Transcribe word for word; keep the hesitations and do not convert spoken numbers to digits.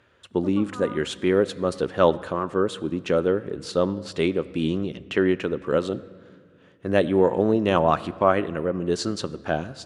It's believed that your spirits must have held converse with each other in some state of being anterior to the present, and that you are only now occupied in a reminiscence of the past.